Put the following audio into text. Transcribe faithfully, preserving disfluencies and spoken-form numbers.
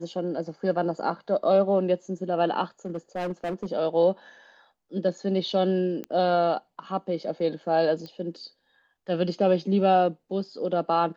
schon, also früher waren das acht Euro und jetzt sind es mittlerweile achtzehn bis zweiundzwanzig Euro. Und das finde ich schon äh, happig auf jeden Fall. Also ich finde, da würde ich, glaube ich, lieber Bus oder Bahn